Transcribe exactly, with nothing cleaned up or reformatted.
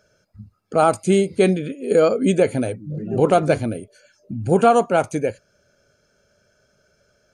প্রার্থী ই দেখে নাই, ভোটার দেখে নাই, ভোটারও প্রার্থী দেখে।